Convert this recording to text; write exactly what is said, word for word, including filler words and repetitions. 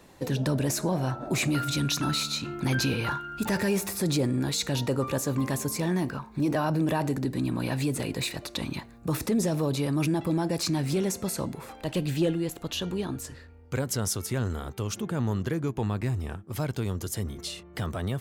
Też dobre słowa, uśmiech wdzięczności, nadzieja. I taka jest codzienność każdego pracownika socjalnego. Nie dałabym rady, gdyby nie moja wiedza i doświadczenie. Bo w tym zawodzie można pomagać na wiele sposobów, tak jak wielu jest potrzebujących. Praca socjalna to sztuka mądrego pomagania. Warto ją docenić. Kampania